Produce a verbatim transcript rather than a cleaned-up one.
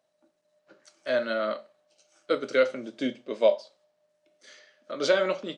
en uh, het betreffende tuut bevat. Nou, daar zijn we nog niet